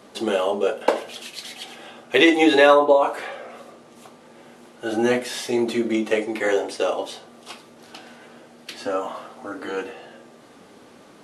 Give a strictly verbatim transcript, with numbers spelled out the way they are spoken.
smell, but I didn't use an Allen block. Those nicks seem to be taking care of themselves. So we're good.